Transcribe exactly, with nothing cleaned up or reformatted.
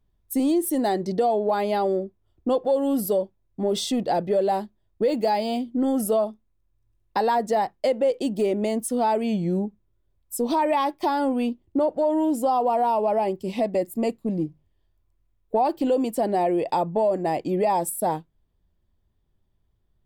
tinye isi na ndịda ọwụwa anyanwụ n'okporo ụzọ Moshood Abiola wee ganye n'ụzọ Alaja ebe ị ga-eme ntụgharị U, tụgharịa aka nri n'okporo ụzọ awara awara nke Herbert Mekuli kwọọ kilomita narị abụọ na iri asaa.